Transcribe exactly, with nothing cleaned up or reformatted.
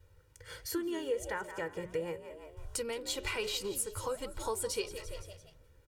सुनिए ये स्टाफ क्या कहते हैं। Dementia patients are COVID positive.